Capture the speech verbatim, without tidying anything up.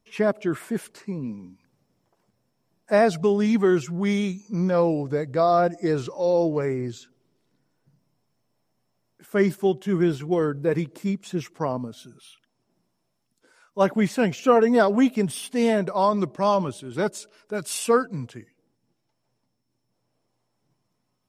chapter fifteen. As believers, we know that God is always faithful to His word, that He keeps His promises. Like we sang, starting out, we can stand on the promises. That's, that's certainty.